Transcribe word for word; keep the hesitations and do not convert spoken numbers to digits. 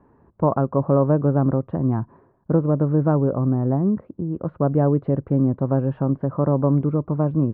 Po alkoholowego zamroczenia rozładowywały one lęk i osłabiały cierpienie towarzyszące chorobom dużo poważniejszym.